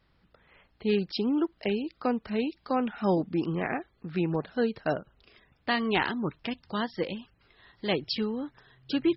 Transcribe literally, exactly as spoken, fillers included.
Thì chính lúc ấy con thấy con hầu bị ngã vì một hơi thở. Ta ngã một cách quá dễ. Lạy Chúa, Chúa biết